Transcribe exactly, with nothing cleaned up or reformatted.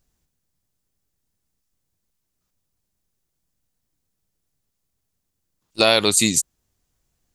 Claro, sí,